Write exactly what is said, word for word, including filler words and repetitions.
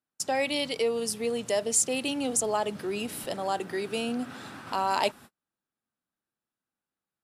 Started, it was really devastating. It was a lot of grief and a lot of grieving. Uh, I